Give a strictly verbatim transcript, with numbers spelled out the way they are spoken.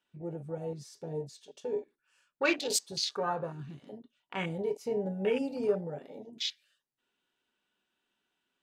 he would have raised spades to two. We just describe our hand, and it's in the medium range